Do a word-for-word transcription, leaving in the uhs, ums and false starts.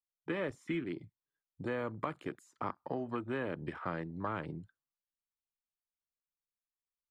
They're silly. Their buckets are over there behind mine.